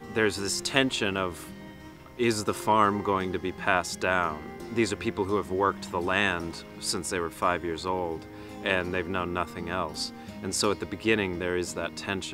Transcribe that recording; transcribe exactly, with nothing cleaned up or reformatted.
There's this tension of, is the farm going to be passed down? These are people who have worked the land since they were five years old, and they've known nothing else. And so at the beginning, there is that tension.